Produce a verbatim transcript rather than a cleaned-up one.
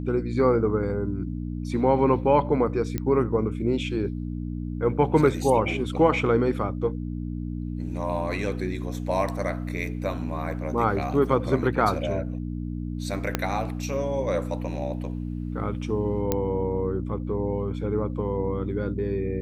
televisione dove si muovono poco, ma ti assicuro che quando finisci è un po' come sei squash. Distrutto. Squash l'hai mai fatto? No, io ti dico sport, racchetta, mai praticato. Mai, tu hai fatto sempre calcio? Sempre calcio e ho fatto nuoto. Calcio, hai fatto, sei arrivato a livelli